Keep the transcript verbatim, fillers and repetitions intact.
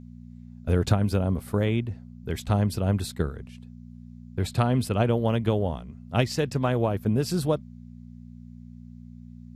There are times that I'm afraid. There's times that I'm discouraged. There's times that I don't want to go on. I said to my wife, and this is what